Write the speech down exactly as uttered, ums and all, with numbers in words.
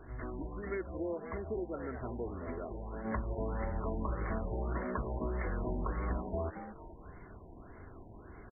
입술을 부어 상처를 잡는 방법입니다.